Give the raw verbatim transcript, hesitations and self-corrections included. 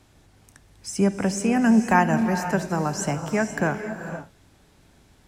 S'hi aprecien encara restes de la séquia que.